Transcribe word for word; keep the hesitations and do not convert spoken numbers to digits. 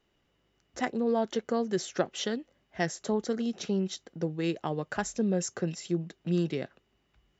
Technological disruption has totally changed the way our customers consumed media.